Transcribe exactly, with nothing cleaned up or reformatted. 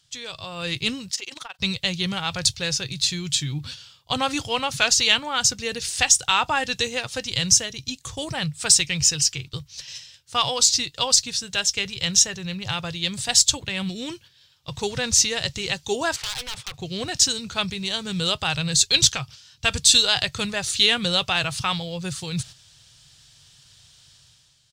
udstyr og ind, til indretning af hjemmearbejdspladser i tyve tyve. Og når vi runder første januar, så bliver det fast arbejde det her for de ansatte i Codan forsikringsselskabet. Fra årsskiftet, der skal de ansatte nemlig arbejde hjemme fast to dage om ugen, og Codan siger, at det er gode erfaringer fra coronatiden kombineret med medarbejdernes ønsker, der betyder, at kun hver fjerde medarbejder fremover vil få en